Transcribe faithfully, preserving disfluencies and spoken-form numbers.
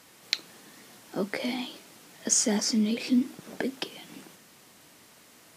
Okay, assassination begin.